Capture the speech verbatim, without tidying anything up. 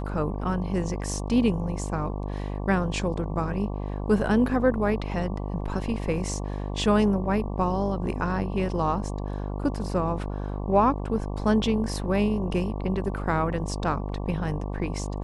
coat on his exceedingly stout, round-shouldered body, with uncovered white head and puffy face, showing the white ball of the eye he had lost, Kutuzov walked with plunging, swaying gait into the crowd and stopped behind the priest.